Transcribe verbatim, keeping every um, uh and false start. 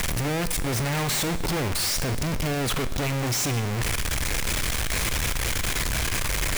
The Earth was now so close that details were plainly seen.